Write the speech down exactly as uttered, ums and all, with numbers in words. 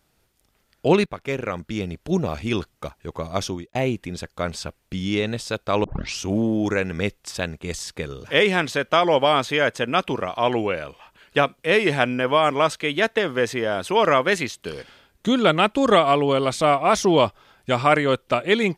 Olipa kerran pieni punahilkka, joka asui äitinsä kanssa pienessä talossa suuren metsän keskellä. Eihän se talo vaan sijaitse Natura-alueella. Ja eihän ne vaan laske jätevesiään suoraan vesistöön. Kyllä Natura-alueella saa asua ja harjoittaa elinkeinoa